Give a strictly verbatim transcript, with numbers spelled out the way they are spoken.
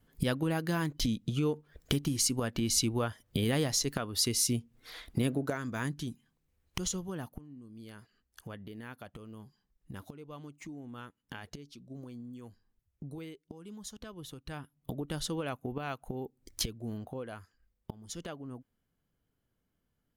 Yagulaga nti yo tetiisibwatiisibwa era yaseka busesi n'egugamba nti tosobola kunnumya wadde n'akatono. Nakolebwa mu kyuma ate ekigumu ennyo. Gwe oli musota busota ogutasobola kubaako kye gunkola. Omusota guno